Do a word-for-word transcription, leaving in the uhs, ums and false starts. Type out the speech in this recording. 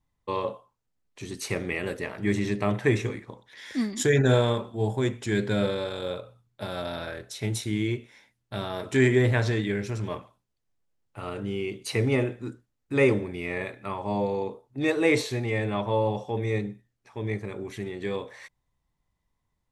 就是钱没了这样，尤其是当退休以后。嗯所以呢，我会觉得，呃，前期，呃，就是有点像是有人说什么，呃，你前面累五年，然后累累十年，然后后面后面可能五十年就